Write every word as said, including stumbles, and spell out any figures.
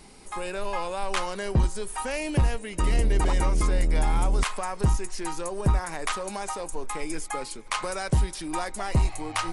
Fredo, all I wanted was the fame in every game they made on Sega. I was five or six years old when I had told myself, okay, you're special, but I treat you like my equal.